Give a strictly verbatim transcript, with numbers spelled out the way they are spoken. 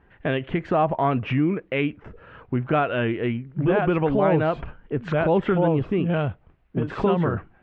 and it kicks off on June eighth. We've got a, a little that's bit of a close. lineup. It's that's closer close. than you think. Yeah, it's, it's closer. Summer.